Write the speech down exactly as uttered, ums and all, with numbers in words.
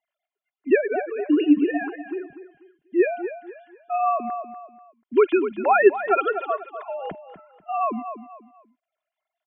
Yeah, exactly. Yeah. Yeah. Um, which is why it's kind of a tough call. Um,